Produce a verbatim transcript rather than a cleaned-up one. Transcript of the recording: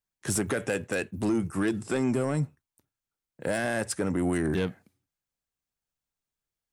because they've got that, that blue grid thing going. Ah, it's going to be weird. Yep.